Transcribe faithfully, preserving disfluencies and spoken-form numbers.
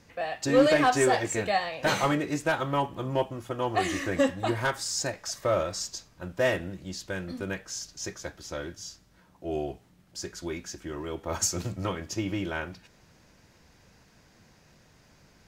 But do will they, they have do sex it again? again? That, I mean, is that a, mo a modern phenomenon, do you think? You have sex first, and then you spend the next six episodes, or six weeks if you're a real person, not in T V land,